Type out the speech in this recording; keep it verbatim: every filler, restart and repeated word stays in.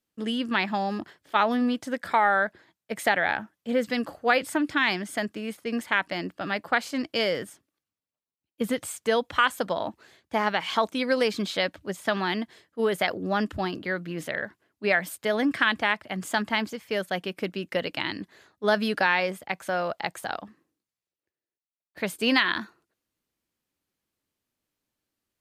leave my home, following me to the car, et cetera. It has been quite some time since these things happened, but my question is, is it still possible to have a healthy relationship with someone who was at one point your abuser? We are still in contact, and sometimes it feels like it could be good again. Love you guys, X O X O. Christina.